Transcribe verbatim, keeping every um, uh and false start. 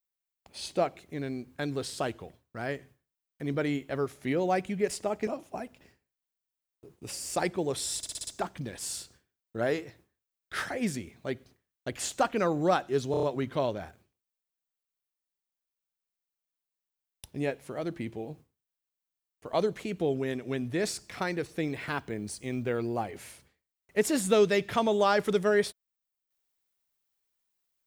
stuck in an endless cycle, right? Anybody ever feel like you get stuck in like the cycle of stuckness, right? Crazy, like like stuck in a rut is what we call that. And yet for other people, for other people, when, when this kind of thing happens in their life, it's as though they come alive for the very